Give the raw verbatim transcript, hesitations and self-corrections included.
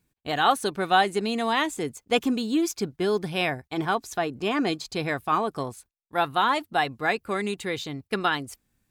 It also provides amino acids that can be used to build hair and helps fight damage to hair follicles. Revive by Brightcore Nutrition combines